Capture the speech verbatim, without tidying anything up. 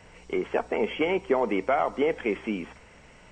Et certains chiens qui ont des peurs bien précises.